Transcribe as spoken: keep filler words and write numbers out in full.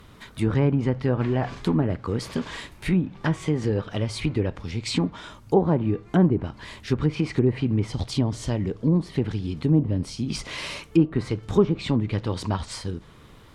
du réalisateur Thomas Lacoste. Puis à seize heures, à la suite de la projection, aura lieu un débat. Je précise que le film est sorti en salle le onze février deux mille vingt-six et que cette projection du quatorze mars